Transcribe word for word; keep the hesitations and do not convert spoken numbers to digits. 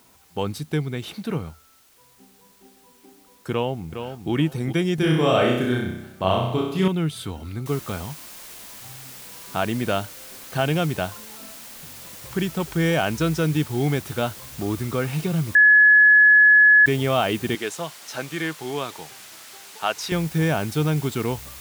먼지 때문에 힘들어요. 그럼, 그럼 우리 댕댕이들과 아이들은 마음껏 뛰어놀 수 없는 걸까요? 아닙니다. 가능합니다. 프리터프의 안전잔디 보호 매트가 모든 걸 해결합니다. 댕댕이와 아이들에게서 잔디를 보호하고 아치 형태의 안전한 구조로